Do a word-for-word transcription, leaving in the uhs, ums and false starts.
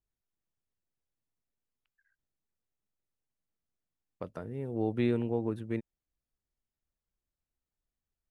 पता नहीं, वो भी उनको कुछ भी।